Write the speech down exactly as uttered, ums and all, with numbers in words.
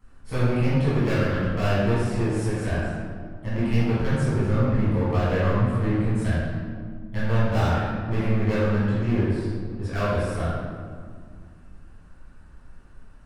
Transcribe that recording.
So he came to the government by this his success, and became the prince of his own people by their own free consent, and then died, leaving the government to Judas, his eldest son.